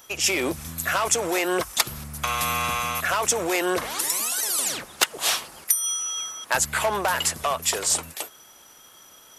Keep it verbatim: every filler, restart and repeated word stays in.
teach you how to win, how to win as combat archers.